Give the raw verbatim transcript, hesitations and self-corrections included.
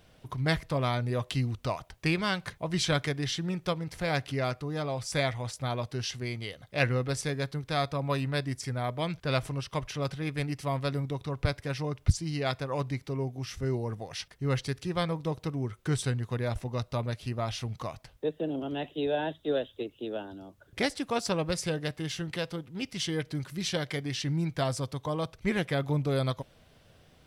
megtalálni a kiutat. Témánk a viselkedési minta, mint felkiáltó jel a szerhasználat ösvényén. Erről beszélgetünk tehát a mai medicinában. Telefonos kapcsolat révén itt van velünk dr. Petke Zsolt, pszichiáter, addiktológus főorvos. Jó estét kívánok, doktor úr! Köszönjük, hogy elfogadta a meghívásunkat. Köszönöm a meghívást, jó estét kívánok! Kezdjük azzal a beszélgetésünket, hogy mit is értünk viselkedési mintázatok alatt, mire kell gondoljanak a